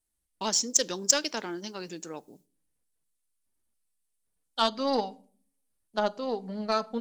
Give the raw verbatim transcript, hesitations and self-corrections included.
아, 진짜 명작이다라는 생각이 들더라고. 나도, 나도 뭔가